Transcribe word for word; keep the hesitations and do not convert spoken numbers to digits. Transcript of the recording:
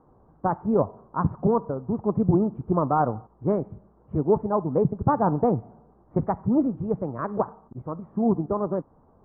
Tá aqui, ó, as contas dos contribuintes que mandaram. Gente, chegou o final do mês, tem que pagar, não tem? Você ficar quinze dias sem água, isso é um absurdo. Então nós vamos